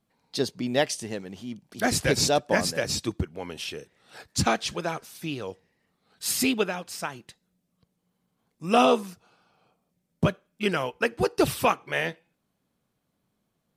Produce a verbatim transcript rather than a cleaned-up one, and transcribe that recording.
just be next to him, and he, he that's picks that, up on That's that. that stupid woman shit. Touch without feel. See without sight. Love, but, you know, like, what the fuck, man?